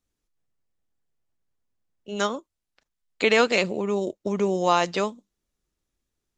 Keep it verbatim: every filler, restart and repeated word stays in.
¿No? Creo que es uru- uruguayo.